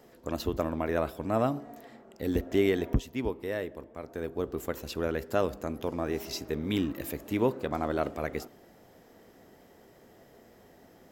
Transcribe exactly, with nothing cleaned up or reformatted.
con absoluta normalidad la jornada. El despliegue y el dispositivo que hay por parte de Cuerpo y Fuerza de Seguridad del Estado está en torno a diecisiete mil efectivos que van a velar para que